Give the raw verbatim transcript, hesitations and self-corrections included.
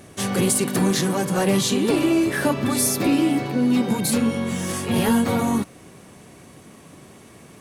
Крестик твой животворящий лихо пусть спит, не буди, и оно